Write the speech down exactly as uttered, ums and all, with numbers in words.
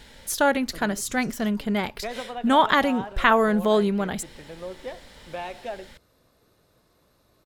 starting to kind of strengthen and connect, not adding power and volume when I